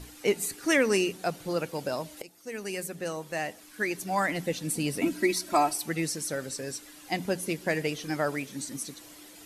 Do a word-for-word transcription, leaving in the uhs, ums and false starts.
It's clearly a political bill. It clearly is a bill that creates more inefficiencies, increased costs, reduces services, and puts the accreditation of our regions into